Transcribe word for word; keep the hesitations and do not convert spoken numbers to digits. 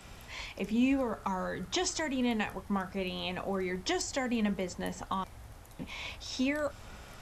If you are, are just starting in network marketing or you're just starting a business on, here